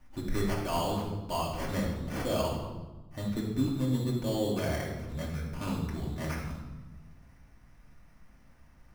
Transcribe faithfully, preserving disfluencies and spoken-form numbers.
The pitch dolls box himself and could beat them in the doll bag.